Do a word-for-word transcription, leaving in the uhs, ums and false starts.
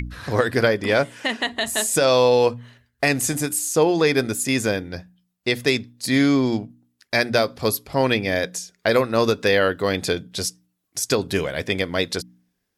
or a good idea. So, and since it's so late in the season, if they do end up postponing it, I don't know that they are going to just still do it. I think it might just